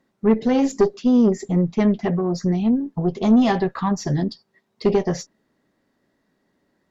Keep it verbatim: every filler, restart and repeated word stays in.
Replace the T's in Tim Tebow's name with any other consonant to get a